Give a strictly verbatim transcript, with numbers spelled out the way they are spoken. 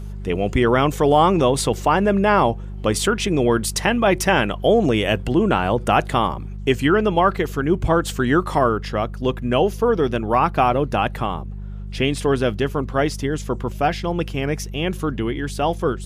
They won't be around for long though, so find them now by searching the words ten by ten only at Blue Nile dot com. If you're in the market for new parts for your car or truck, look no further than rock auto dot com. Chain stores have different price tiers for professional mechanics and for do-it-yourselfers.